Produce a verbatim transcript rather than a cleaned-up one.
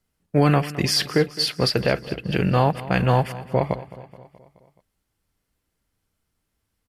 One of these scripts was adapted into North by North Quahog.